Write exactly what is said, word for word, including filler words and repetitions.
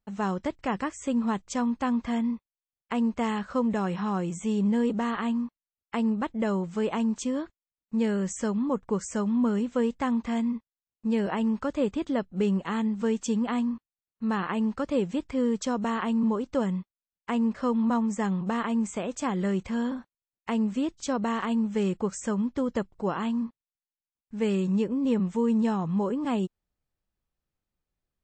vào tất cả các sinh hoạt trong tăng thân. Anh ta không đòi hỏi gì nơi ba anh. Anh bắt đầu với anh trước. Nhờ sống một cuộc sống mới với tăng thân. Nhờ anh có thể thiết lập bình an với chính anh. Mà anh có thể viết thư cho ba anh mỗi tuần. Anh không mong rằng ba anh sẽ trả lời thơ. Anh viết cho ba anh về cuộc sống tu tập của anh. Về những niềm vui nhỏ mỗi ngày.